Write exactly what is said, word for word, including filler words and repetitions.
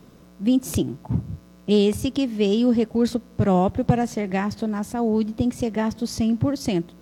vinte e cinco. Esse que veio o recurso próprio para ser gasto na saúde tem que ser gasto cem por cento.